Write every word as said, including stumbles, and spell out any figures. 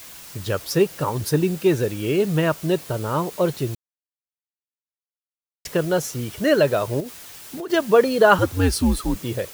जब से काउंसलिंग के ज़रिए मैं अपने तनाव और चिंता करना सीखने लगा हूँ, मुझे बड़ी राहत महसूस होती है।